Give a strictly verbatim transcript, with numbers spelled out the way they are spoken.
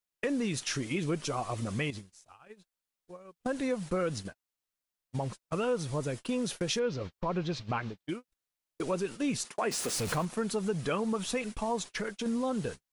In these trees, which are of an amazing size, were plenty of birds' nests. Amongst others was a king's fishers of prodigious magnitude. It was at least twice the circumference of the dome of Saint Paul's Church in London,